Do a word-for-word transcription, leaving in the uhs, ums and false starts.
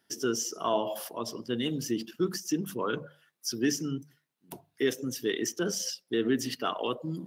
ist es auch aus Unternehmenssicht höchst sinnvoll zu wissen, erstens, wer ist das? Wer will sich da outen?